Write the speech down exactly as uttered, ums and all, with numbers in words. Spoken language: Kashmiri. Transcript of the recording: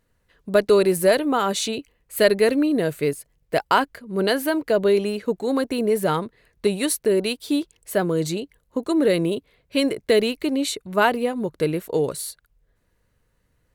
بطور زر معاشی سرگرمی نٲفِظ تہٕ اکھ منظم قبٲئلی حکومتی نظام تہٕ یُس تٲریخی سمٲجی حکمرٲنی ہٕنٛدۍ طریقہٕ نِش واریاہ مختلف اوس۔